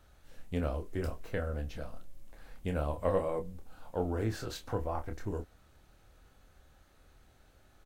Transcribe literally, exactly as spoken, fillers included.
you know, you know, Karen and John, you know, or a, a racist provocateur.